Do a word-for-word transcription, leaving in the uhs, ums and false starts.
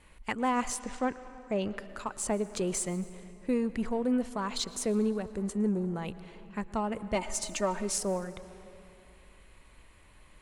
At last, the front rank caught sight of Jason, who, beholding the flash of so many weapons in the moonlight, had thought it best to draw his sword.